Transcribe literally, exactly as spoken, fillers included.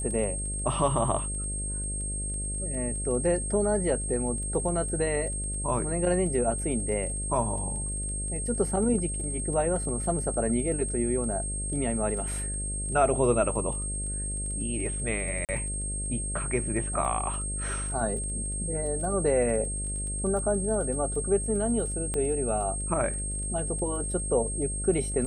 ってて、あははは。えっと、で、東南アジアってもう常夏で、はい。もう年がら年中暑いんで、はあはあはあ。えちょっと寒い時期に行く場合は、その寒さから逃げるというような意味合いもあります。なるほど、なるほど。いいですね。いっかげつですか。はい。で、なので、そんな感じなので、まあ、特別に何をするというよりは、はい。割とこう、ちょっとゆっくりして